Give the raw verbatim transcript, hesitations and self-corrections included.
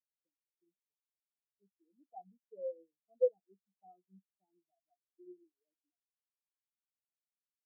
Okay, look at this uh, one hundred eighty thousand scam that are going on right now.